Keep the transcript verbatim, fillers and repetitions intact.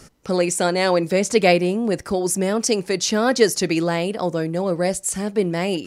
Police are now investigating, with calls mounting for charges to be laid, although no arrests have been made.